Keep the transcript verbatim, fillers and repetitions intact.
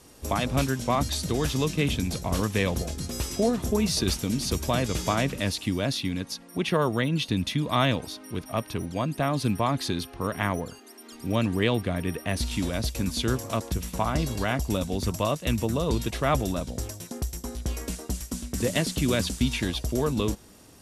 five hundred box storage locations are available. Four hoist systems supply the five S Q S units, which are arranged in two aisles with up to one thousand boxes per hour. One rail-guided S Q S can serve up to five rack levels above and below the travel level. The S Q S features four low